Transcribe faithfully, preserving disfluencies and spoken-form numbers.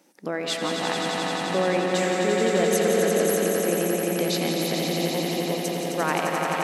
Lori Schwondak. Lori truly lives her purpose in creating the conditions that enable people to thrive